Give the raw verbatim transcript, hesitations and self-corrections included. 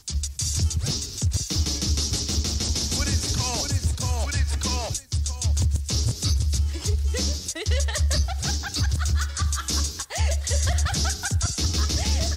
What is it called? What is it called? What is it called?